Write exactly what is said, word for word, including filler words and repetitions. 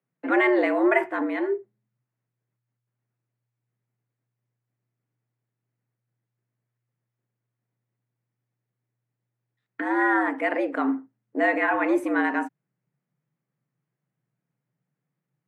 ¿Ponen legumbres también? Ah, qué rico. Debe quedar buenísima la casa.